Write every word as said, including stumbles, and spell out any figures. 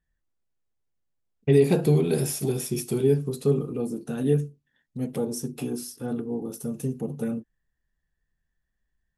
Y deja tú las, las historias, justo lo- los detalles, me parece que es algo bastante importante.